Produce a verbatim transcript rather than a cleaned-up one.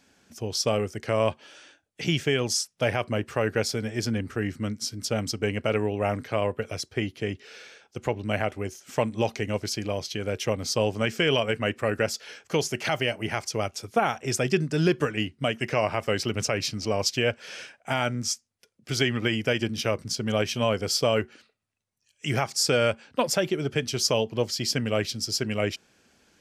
or so of the car. He feels they have made progress and it is an improvement in terms of being a better all-round car, a bit less peaky. The problem they had with front locking, obviously, last year they're trying to solve, and they feel like they've made progress. Of course, the caveat we have to add to that is they didn't deliberately make the car have those limitations last year, and presumably they didn't show up in simulation either. So you have to not take it with a pinch of salt, but obviously simulation's a simulation.